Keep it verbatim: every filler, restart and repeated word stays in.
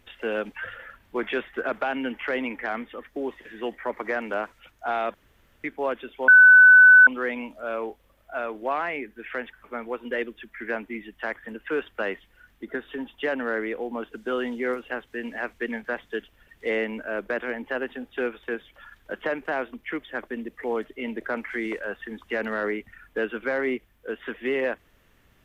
um, were just abandoned training camps. Of course, this is all propaganda. Uh, people are just wondering uh, uh, why the French government wasn't able to prevent these attacks in the first place. Because since January, almost a billion euros has been have been invested in uh, better intelligence services. Uh, ten thousand troops have been deployed in the country uh, since January. There's a very uh, severe